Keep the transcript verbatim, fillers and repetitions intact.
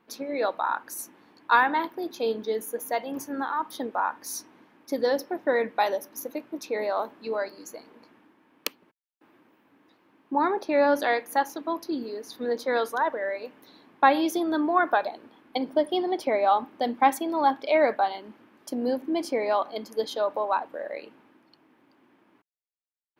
material box automatically changes the settings in the option box to those preferred by the specific material you are using. More materials are accessible to use from the materials library by using the More button and clicking the material, then pressing the left arrow button to move the material into the showable library.